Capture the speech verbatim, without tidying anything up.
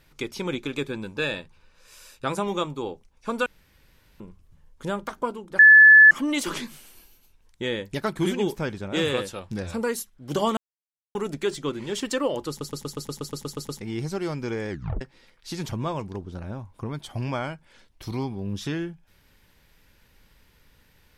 팀을 이끌게 됐는데 양상무 감독 현장 그냥 딱 봐도 그냥 합리적인 예 약간 교수님 그리고, 스타일이잖아요. 예, 그렇죠. 네. 상당히 무던한 으로 느껴지거든요. 실제로 어떻습니까? 이 해설위원들의 시즌 전망을 물어보잖아요. 그러면 정말 두루뭉실